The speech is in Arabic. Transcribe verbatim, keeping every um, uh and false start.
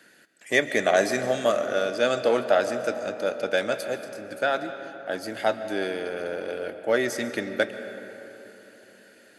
يمكن عايزين هم آآ زي ما أنت قُلت عايزين تد ت تدعيمات في حتّة الدفاع دي، عايزين حد كويس يمكن باك